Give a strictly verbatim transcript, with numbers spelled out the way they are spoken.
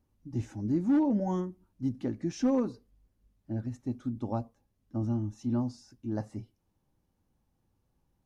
Défendez-vous au moins, dites quelque chose. Elle restait toute droite, dans un silence glacé.